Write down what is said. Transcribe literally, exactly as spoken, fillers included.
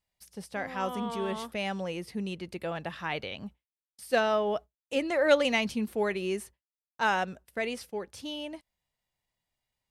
to start Aww. housing Jewish families who needed to go into hiding. So in the early nineteen forties, um, Freddie's fourteen.